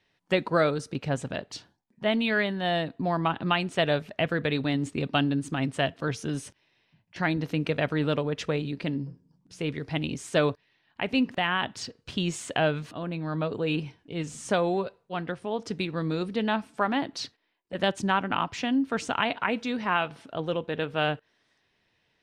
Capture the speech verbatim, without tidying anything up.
that grows because of it. Then you're in the more mi- mindset of everybody wins, the abundance mindset, versus trying to think of every little which way you can save your pennies. So I think that piece of owning remotely is so wonderful to be removed enough from it that that's not an option for. So I, I do have a little bit of a